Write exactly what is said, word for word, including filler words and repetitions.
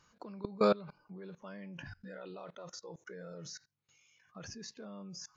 on Google we'll find there are a lot of softwares or systems